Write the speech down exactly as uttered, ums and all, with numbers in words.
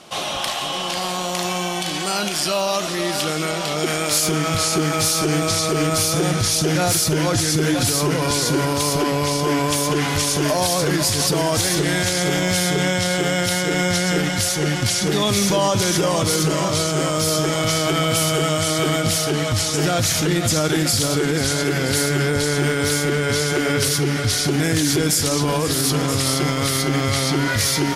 من زار میزنم در پای نجات آه ستاره دنبال دار من زخمی تری سره نیزه سوار من